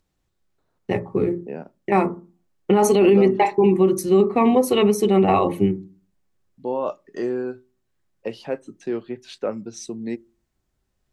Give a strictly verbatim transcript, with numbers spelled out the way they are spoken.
Sehr cool. Ja. Ja. Und hast du dann Und irgendwie dann, Zeit, wo du zurückkommen musst oder bist du dann da offen? boah, äh, ich hätte theoretisch dann bis zum nächsten